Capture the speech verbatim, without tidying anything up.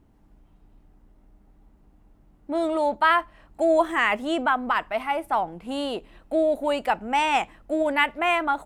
มึงรู้ปะกูหาที่บำบัดไปให้สองที่กูคุยกับแม่กูนัดแม่มา